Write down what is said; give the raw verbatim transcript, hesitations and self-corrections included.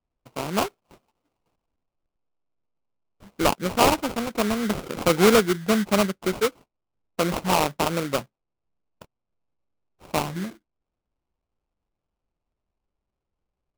فاهمة؟ لا مش هعرف عشان انا كمان بس خجولة جدا فانا بتكسف، فمش هعرف اعمل ده. فاهمة؟